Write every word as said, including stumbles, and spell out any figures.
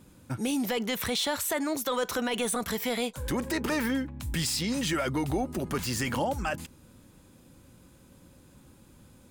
Mais une vague de fraîcheur s'annonce dans votre magasin préféré. Tout est prévu. Piscine, jeux à gogo pour petits et grands, mat...